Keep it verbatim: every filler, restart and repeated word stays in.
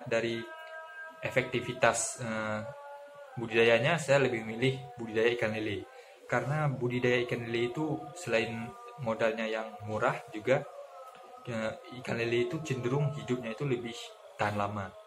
dari efektivitas uh, budidayanya, saya lebih memilih budidaya ikan lele. Karena budidaya ikan lele itu selain modalnya yang murah, juga uh, ikan lele itu cenderung hidupnya itu lebih tahan lama.